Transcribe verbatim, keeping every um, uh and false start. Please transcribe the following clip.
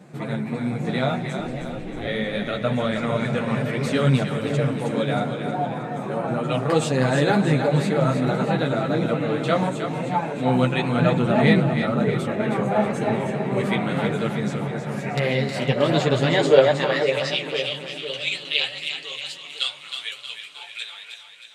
Final muy muy peleada. Eh, tratamos de no meternos en fricción y aprovechar un poco la, los, los roces adelante y cómo se iba dando la carrera, la verdad que lo aprovechamos. Muy buen ritmo del auto también, y la verdad que eso me hizo muy firme durante todo el fin de semana. Eh, si te pregunto si lo soñás, obviamente me decís que sí.